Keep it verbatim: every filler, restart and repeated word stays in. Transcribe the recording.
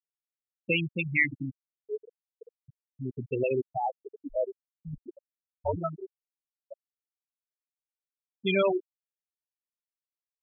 Same thing here. You can delay the task. You know,